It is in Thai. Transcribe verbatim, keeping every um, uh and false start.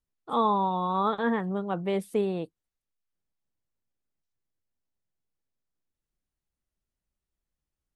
อ๋ออาหารเมืองแบบเบสิก